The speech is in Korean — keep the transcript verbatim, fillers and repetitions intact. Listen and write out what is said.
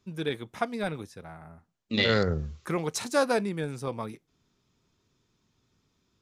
들의 그 파밍하는 거 있잖아. 네. 네. 그런 거 찾아다니면서 막